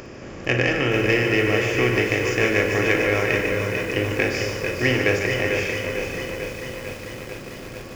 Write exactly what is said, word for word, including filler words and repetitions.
At the end of the day, they must show they can sell their project well and invest, reinvest the cash.